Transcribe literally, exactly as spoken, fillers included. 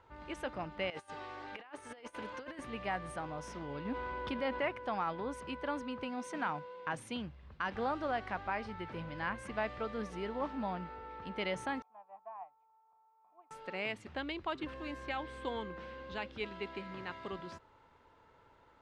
Isso acontece graças a estruturas ligadas ao nosso olho que detectam a luz e transmitem um sinal. Assim, a glândula é capaz de determinar se vai produzir o hormônio. Interessante, não é verdade? O estresse também pode influenciar o sono, já que ele determina a produção